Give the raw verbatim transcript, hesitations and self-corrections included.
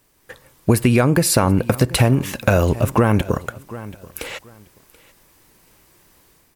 was the younger son of the tenth Earl of Grandbrook.